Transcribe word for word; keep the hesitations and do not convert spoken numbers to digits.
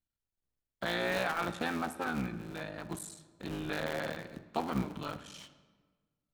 آه علشان مثلا ال- بص ال- الطبع ما بيتغيرش.